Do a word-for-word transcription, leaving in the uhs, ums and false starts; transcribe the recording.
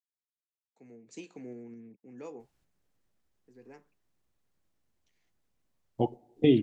Como, sí, como un, un lobo, es verdad. Ok,